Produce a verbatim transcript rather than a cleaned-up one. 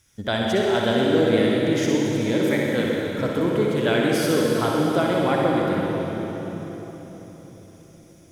डांचेर आदारिल्लो reality show fear factor, खतरों K खिलाडी स हातूंत ताणें वांटो घेतिल्लो.